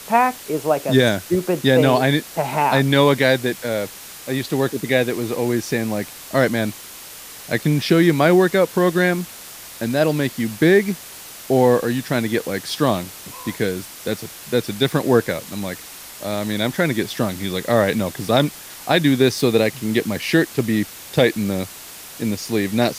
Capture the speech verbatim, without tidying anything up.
pack is like a yeah. stupid yeah, thing no, I, to have. I know a guy that uh, I used to work with a guy that was always saying like, all right, man, I can show you my workout program and that'll make you big, or are you trying to get like strong? Because that's a, that's a different workout. And I'm like, uh, I mean, I'm trying to get strong. He's like, all right, no, because I'm, I do this so that I can get my shirt to be tight in the, in the sleeve, not